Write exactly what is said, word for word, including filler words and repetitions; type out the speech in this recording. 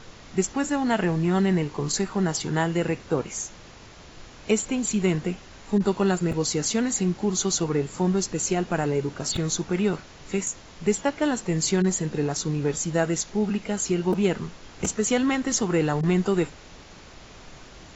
después de una reunión en el Consejo Nacional de Rectores. Este incidente, junto con las negociaciones en curso sobre el Fondo Especial para la Educación Superior, F E S, destaca las tensiones entre las universidades públicas y el gobierno, especialmente sobre el aumento de